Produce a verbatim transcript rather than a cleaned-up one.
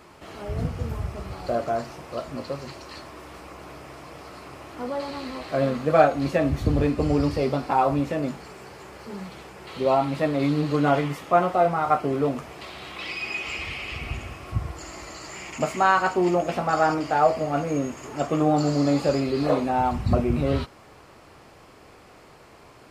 Tataas motor. Ah, wala nang ay, di ba, minsan gusto mo rin tumulong sa ibang tao minsan eh. Hmm. Di ba, minsan ayun yung goal natin. Paano tayo makakatulong? Mas makakatulong ka sa maraming tao kung ano eh, natulungan mo muna yung sarili mo eh, na maging health.